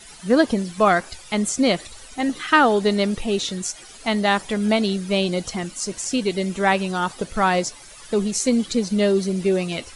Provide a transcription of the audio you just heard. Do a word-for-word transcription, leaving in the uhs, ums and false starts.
Villikins barked, and sniffed, and howled in impatience, and after many vain attempts succeeded in dragging off the prize, though he singed his nose in doing it.